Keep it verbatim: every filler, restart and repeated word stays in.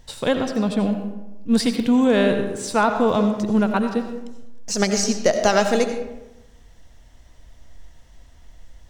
forældres generation. Måske kan du øh, svare på, om hun har ret i det? Altså man kan sige, der, der er i hvert fald ikke